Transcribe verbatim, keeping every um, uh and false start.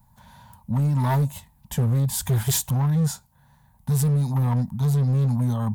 we like to read scary stories doesn't mean we are doesn't mean we are